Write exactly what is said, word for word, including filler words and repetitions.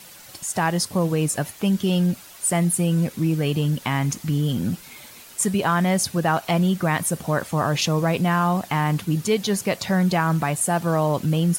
status quo ways of thinking, sensing, relating, and being. To be honest, without any grant support for our show right now, and we did just get turned down by several main